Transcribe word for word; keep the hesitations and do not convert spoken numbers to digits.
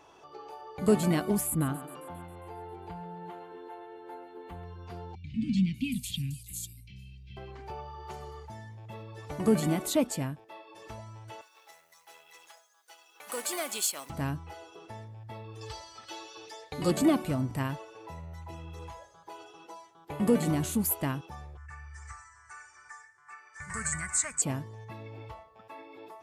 Godzina ósma. Godzina pierwsza. Godzina trzecia. Godzina dziesiąta. Godzina piąta. Godzina szósta. Godzina trzecia.